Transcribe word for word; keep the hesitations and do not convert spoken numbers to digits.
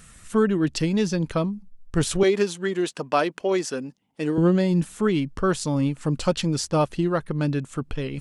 prefer to retain his income, persuade his readers to buy poison, and remain free personally from touching the stuff he recommended for pay.